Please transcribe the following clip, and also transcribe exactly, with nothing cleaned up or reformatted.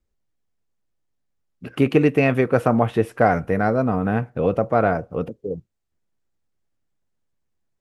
O que que ele tem a ver com essa morte desse cara? Não tem nada não, né? É outra parada, outra coisa.